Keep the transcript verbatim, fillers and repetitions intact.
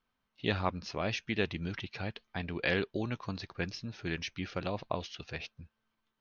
Hier haben zwei Spieler die Möglichkeit, ein Duell ohne Konsequenzen für den Spielverlauf auszufechten.